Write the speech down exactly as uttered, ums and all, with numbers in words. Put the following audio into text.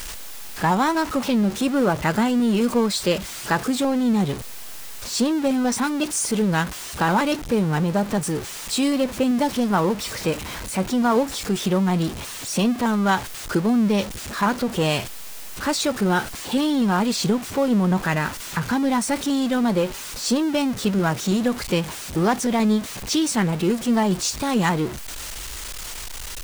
側学辺の基部は互いに融合して学状になる。身弁は参列するが、側裂片は目立たず、中裂片だけが大きくて、先が大きく広がり、先端はくぼんでハート形。褐色は変異があり白っぽいものから赤紫色まで、身弁基部は黄色くて、上面に小さな隆起がいち体ある。